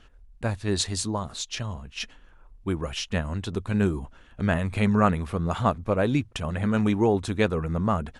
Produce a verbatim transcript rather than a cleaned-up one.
That is his last charge. We rushed down to the canoe. A man came running from the hut, but I leaped on him and we rolled together in the mud.